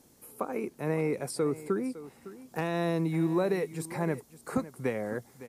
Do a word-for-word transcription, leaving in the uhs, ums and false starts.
fight, N A S O three, and you let it just kind of cook there,